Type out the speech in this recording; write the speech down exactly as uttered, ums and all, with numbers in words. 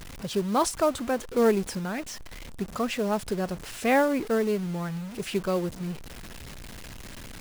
But you must go to bed early tonight, because you'll have to get up very early in the morning if you go with me.